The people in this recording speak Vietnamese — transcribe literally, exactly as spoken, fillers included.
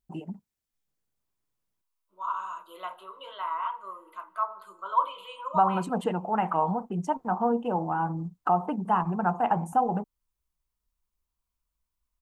điểm. Wow, vậy là kiểu như là người thành công thường có lối đi riêng đúng không? Vâng, nói chung là chuyện của cô này có một tính chất nó hơi kiểu uh, có tình cảm nhưng mà nó phải ẩn sâu ở bên.